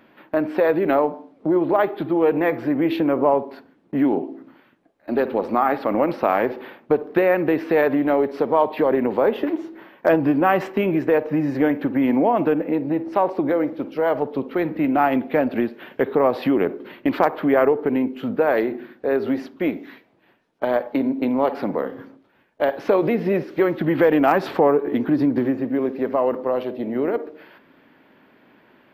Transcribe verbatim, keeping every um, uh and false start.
and said, you know, we would like to do an exhibition about you. And that was nice on one side, but then they said, you know, it's about your innovations, and the nice thing is that this is going to be in London, and it's also going to travel to twenty-nine countries across Europe. In fact, we are opening today, as we speak, uh, in, in Luxembourg. Uh, so this is going to be very nice for increasing the visibility of our project in Europe.